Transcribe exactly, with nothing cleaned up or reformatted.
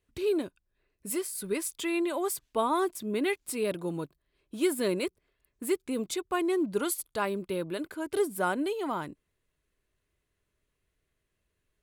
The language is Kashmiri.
بہٕ چھس خوشی ز سوس ٹرٛینہ اوس پانژھ منٹ ژیر گوٚمت یہ زٲنتھ ز تم چھ پنٛنین درست ٹایم ٹیبلن خٲطرٕ زاننہٕ یوان۔